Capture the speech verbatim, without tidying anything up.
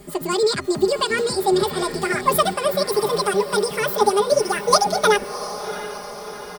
सब्ज़वारी ने अपने वीडियो पैगाम में इसे महज अलग ही कहा और सदफ कदम से किसी किस्म के ताल्लुक पर भी खास रद्द अमल नहीं दिया, लेकिन फिर तलाक